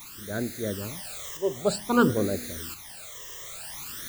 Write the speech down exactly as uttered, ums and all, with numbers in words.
ध्यान किया जाए वो मस्तनद होना चाहिए।